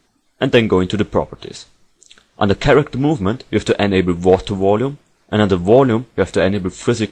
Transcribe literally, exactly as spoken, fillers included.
and then go into the properties. Under character movement, you have to enable water volume, and under volume, you have to enable physical